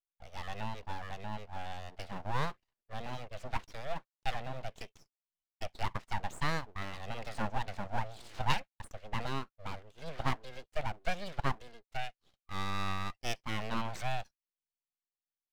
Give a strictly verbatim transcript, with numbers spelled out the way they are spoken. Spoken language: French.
Il y a le nombre, le nombre des envois, le nombre des ouvertures et le nombre de clics. Et puis à partir de ça, ben, le nombre des envois, des envois livrés, parce qu'évidemment, la livrabilité, la délivrabilité euh, est un enjeu